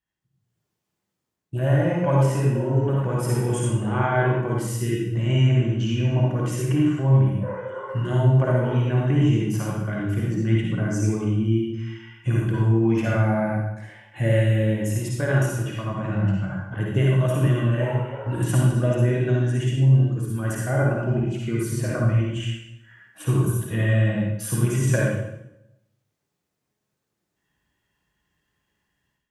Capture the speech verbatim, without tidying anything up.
É, pode ser Lula, pode ser Bolsonaro, pode ser Temer, Dilma, pode ser quem for, amigo. Não, para mim não tem jeito, sabe, cara? Infelizmente o Brasil aí, eu tô já é, sem esperança, pra te falar a verdade, cara. Aí tem o nosso lema, né? Nós somos brasileiros e não desistimos nunca. Mas, cara, na política, eu sinceramente sou, é, sou bem sincero.